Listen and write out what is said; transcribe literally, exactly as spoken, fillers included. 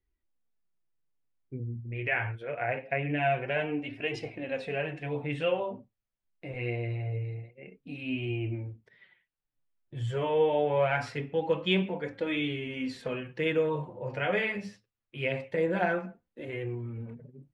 Mirá, yo- hay, hay una gran diferencia generacional entre vos y yo, eh, y yo hace poco tiempo que estoy soltero otra vez y a esta edad, em,